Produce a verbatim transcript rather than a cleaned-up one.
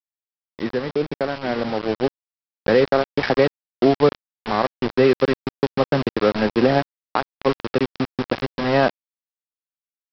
الزميل يقول لي فعلا انا لما ببص بلاقي فعلا في حاجات اوفر ما اعرفش ازاي طريقه الصوت مثلا بتبقى منزلاها عكس خالص طريقه الصوت، بحس ان هي